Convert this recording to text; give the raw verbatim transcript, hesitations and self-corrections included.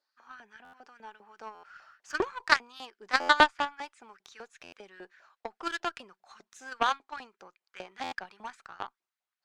ああ、なるほどなるほど。その他に宇田川さんがいつも気をつけてる送る時のコツ、ワンポイントって何かありますか？